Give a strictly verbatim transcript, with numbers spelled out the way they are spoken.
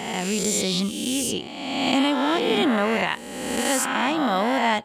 Every decision easy, and I want you to know that, because I know that